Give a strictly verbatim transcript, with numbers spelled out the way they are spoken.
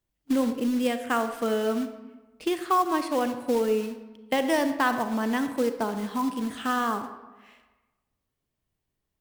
หนุ่มอินเดียคราวเฟิร์มที่เข้ามาชวนคุยและเดินตามออกมานั่งคุยต่อในห้องกินข้าว